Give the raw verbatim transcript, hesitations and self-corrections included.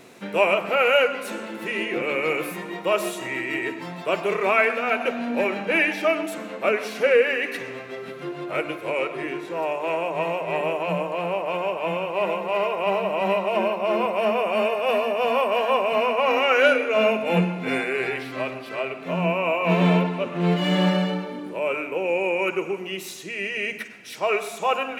The heavens, the earth, the sea, the dry land, all nations I'll shake, and the desire of all nations shall come. The Lord whom ye seek shall suddenly